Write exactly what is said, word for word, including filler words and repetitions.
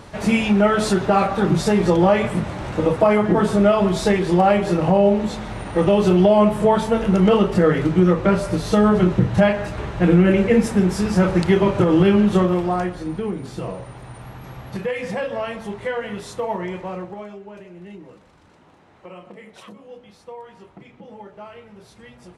T nurse or doctor who saves a life, for the fire personnel who saves lives and homes, for those in law enforcement and the military who do their best to serve and protect, and in many instances have to give up their limbs or their lives in doing so. Today's headlines will carry a story about a royal wedding in England. But on page two will be stories of people who are dying in the streets of